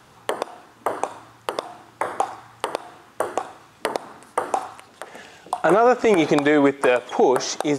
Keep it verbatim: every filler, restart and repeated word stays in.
Another thing you can do with the push is